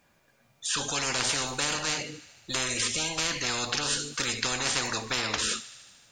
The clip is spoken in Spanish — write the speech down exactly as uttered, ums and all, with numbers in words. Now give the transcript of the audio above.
Su coloración verde le distingue de otros tritones europeos.